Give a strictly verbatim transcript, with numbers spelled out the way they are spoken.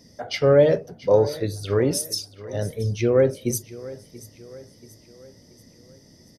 Fractured both his wrists and injured his